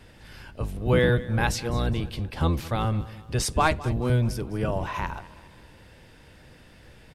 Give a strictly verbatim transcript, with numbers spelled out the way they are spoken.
of where masculinity can come from despite the wounds that we all have.